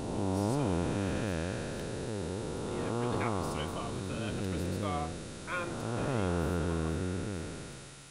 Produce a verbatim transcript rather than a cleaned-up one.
Yeah, really happy so far with the Prism Star and